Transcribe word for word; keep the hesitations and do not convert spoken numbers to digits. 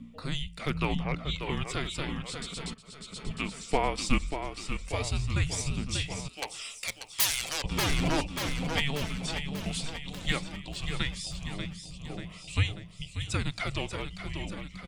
可以看到它一而再再而再的发生发生发生类似的情况，它背后的背后的结构都是一样的，都是类似的，所以你在那看到它看到它看